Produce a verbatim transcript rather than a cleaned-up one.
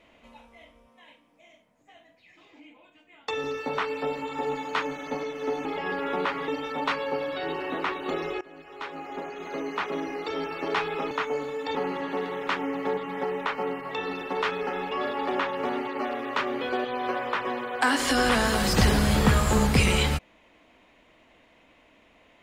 I thought I was doing okay.